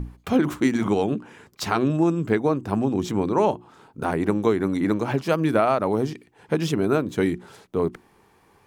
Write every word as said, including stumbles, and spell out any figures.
팔구일공 장문 백 원 단문 오십 원으로 나 이런 거 이런 거 이런 거 할 줄 압니다라고 해주, 해주시면은 저희 또